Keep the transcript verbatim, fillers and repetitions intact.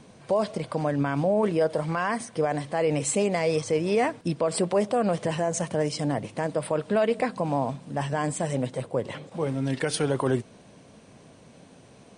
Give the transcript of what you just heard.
postres como el mamul y otros más que van a estar en escena ahí ese día, y por supuesto nuestras danzas tradicionales, tanto folclóricas como las danzas de nuestra escuela. Bueno, en el caso de la colectiva